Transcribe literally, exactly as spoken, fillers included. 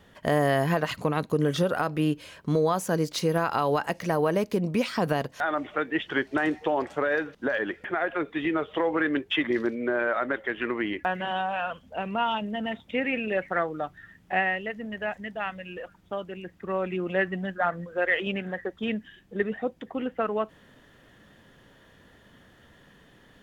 آه هل رح يكون عندكم الجرأة بمواصلة شراء وأكلها ولكن بحذر؟ أنا مستعد أشتري اثنين طن فريز لإلي. إحنا عايزين تجينا ستروبري من تشيلي من أمريكا الجنوبية. أنا مع أننا نشتري الفراولة. آه لازم ندعم الاقتصاد الاسترالي ولازم ندعم المزارعين المساكين اللي بيحطوا كل ثروات